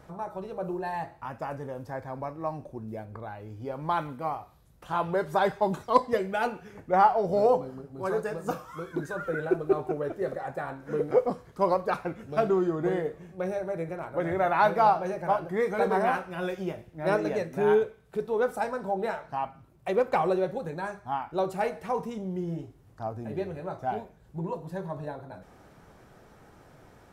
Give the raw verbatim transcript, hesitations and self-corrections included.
มากคนที่จะมาดูแลอาจารย์เฉลิมชัยทำวัดร่องขุ่นอย่างไรเฮียมั่นก็ทำเว็บไซต์ของเขาอย่างนั้นนะฮะโอ้โหมึงจะเซ็นมึงส้นตีนแล้วมึงเอาครูไปเทียบกับอาจารย์มึงโทษครับอาจารย์ถ้าดูอยู่นี่ไม่ใช่ไม่ถึงขนาดไม่ถึงขนาดนั้นก็ไม่ใช่ขนาดคือเขาเรียกงานงานละเอียดงานละเอียดคือคือตัวเว็บไซต์มั่นคงเนี่ยไอ้เว็บเก่าเราจะไปพูดถึงนะเราใช้เท่าที่มีไอ้เว็บมันเห็นว่ามึงรู้ว่ากูใช้ความพยายามขนาด